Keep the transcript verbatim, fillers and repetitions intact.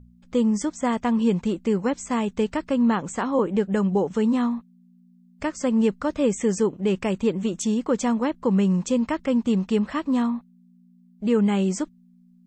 Tinh giúp gia tăng hiển thị từ website tới các kênh mạng xã hội được đồng bộ với nhau. Các doanh nghiệp có thể sử dụng để cải thiện vị trí của trang web của mình trên các kênh tìm kiếm khác nhau. Điều này giúp